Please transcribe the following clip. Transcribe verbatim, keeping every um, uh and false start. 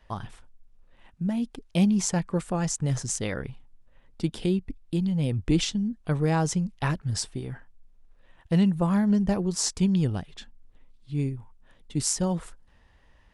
life. Make any sacrifice necessary to keep in an ambition-arousing atmosphere, an environment that will stimulate you to self